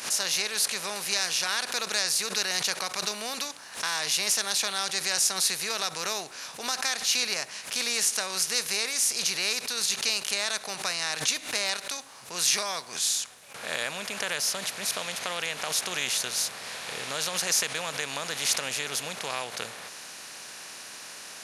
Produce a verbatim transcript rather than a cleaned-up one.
Passageiros que vão viajar pelo Brasil durante a Copa do Mundo, a Agência Nacional de Aviação Civil elaborou uma cartilha que lista os deveres e direitos de quem quer acompanhar de perto os jogos. É muito interessante, principalmente para orientar os turistas. Nós vamos receber uma demanda de estrangeiros muito alta.